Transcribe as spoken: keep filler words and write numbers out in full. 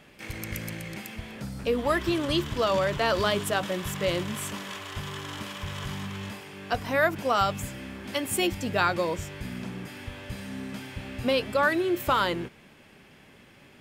A working leaf blower that lights up and spins. A pair of gloves and safety goggles. Make gardening fun